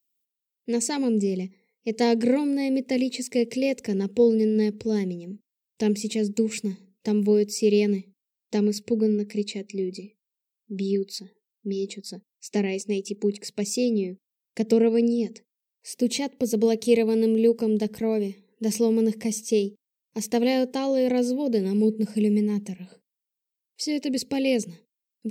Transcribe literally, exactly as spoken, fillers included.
На самом деле, это огромная металлическая клетка, наполненная пламенем. Там сейчас душно, там воют сирены, там испуганно кричат люди. Бьются, мечутся, стараясь найти путь к спасению, которого нет. Стучат по заблокированным люкам до крови, до сломанных костей, оставляют алые разводы на мутных иллюминаторах. Все это бесполезно.